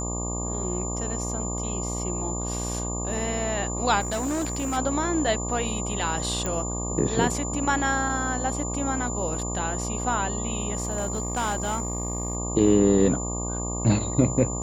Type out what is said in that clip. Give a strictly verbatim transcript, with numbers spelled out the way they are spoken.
Mm, interessantissimo. Eh, guarda, un'ultima domanda e poi ti lascio. Sì, La sì. settimana, la settimana corta si fa lì? È stata adottata? E no.